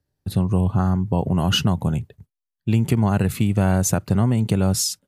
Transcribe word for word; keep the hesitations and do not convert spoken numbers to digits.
رو هم با اون آشنا کنید. لینک معرفی و ثبت نام این کلاس